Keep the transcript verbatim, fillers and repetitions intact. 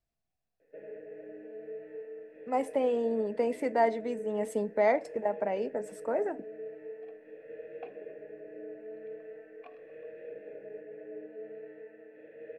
Mas tem, tem cidade vizinha assim perto que dá pra ir pra essas coisas?